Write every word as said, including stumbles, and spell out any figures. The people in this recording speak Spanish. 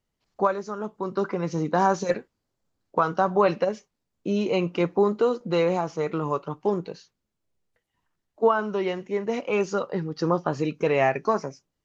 cuáles son los puntos que necesitas hacer, cuántas vueltas y en qué puntos debes hacer los otros puntos. Cuando ya entiendes eso, es mucho más fácil crear cosas.